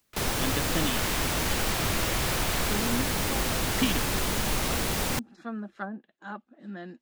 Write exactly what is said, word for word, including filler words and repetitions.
and Bithynia. Peter. From the front up and then